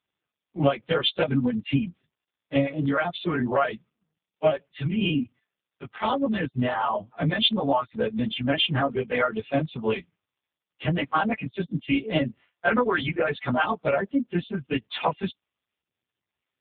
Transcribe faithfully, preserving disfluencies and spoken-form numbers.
like they're a seven-win team. And you're absolutely right. But to me, the problem is now, I mentioned the loss of Edmonds, you mentioned how good they are defensively. Can they find the consistency? And I don't know where you guys come out, but I think this is the toughest